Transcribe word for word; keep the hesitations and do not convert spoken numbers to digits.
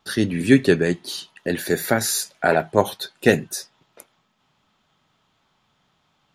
À l'entrée du Vieux-Québec, elle fait face à la porte Kent.